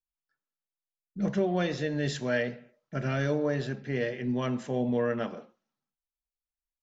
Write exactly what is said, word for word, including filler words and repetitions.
Not always in this way, but I always appear in one form or another.